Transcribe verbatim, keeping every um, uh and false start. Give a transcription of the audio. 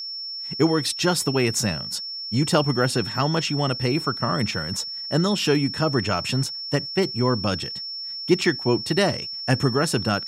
It works just the way it sounds. You tell Progressive how much you want to pay for car insurance, and they'll show you coverage options that fit your budget. Get your quote today at progressive dot